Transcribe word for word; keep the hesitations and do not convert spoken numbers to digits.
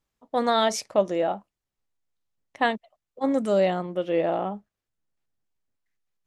Ona aşık oluyor. Kanka onu da uyandırıyor.